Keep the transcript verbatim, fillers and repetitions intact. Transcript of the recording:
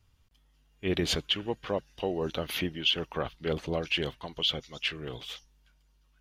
It is a turboprop-powered amphibious aircraft built largely of composite materials.